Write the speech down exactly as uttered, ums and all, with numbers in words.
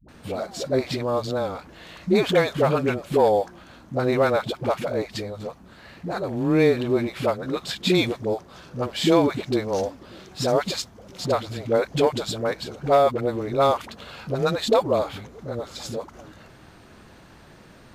That's eighty miles an hour. He was going for one hundred and four, and he ran out of puff at eighty. And I thought, that looked really, really fun. It looks achievable. I'm sure we can do more. So I just started thinking about it, talked to some mates at the pub, and everybody laughed. And then they stopped laughing. And I just thought,